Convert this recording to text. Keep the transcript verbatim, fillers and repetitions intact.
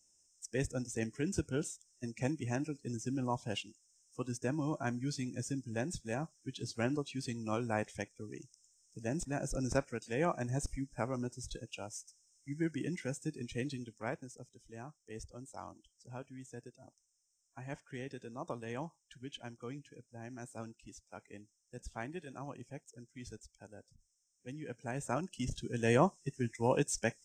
It's based on the same principles and can be handled in a similar fashion. For this demo, I'm using a simple lens flare, which is rendered using Null Light Factory. The lens flare is on a separate layer and has few parameters to adjust. We will be interested in changing the brightness of the flare based on sound. So how do we set it up? I have created another layer to which I'm going to apply my Sound Keys plugin. Let's find it in our Effects and Presets palette. When you apply sound keys to a layer, it will draw its spectrum.